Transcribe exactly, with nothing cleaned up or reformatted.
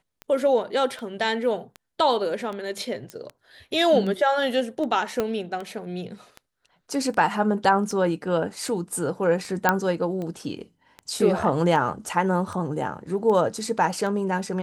或者说我要承担这种道德上面的谴责，因为我们相当于就是不把生命当生命，就是把它们当做一个数字，或者是当做一个物体去衡量，才能衡量。如果就是把生命当生命